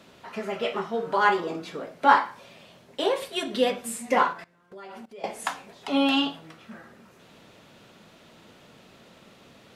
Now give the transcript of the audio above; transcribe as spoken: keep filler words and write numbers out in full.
because I get my whole body into it. But if you get stuck like this,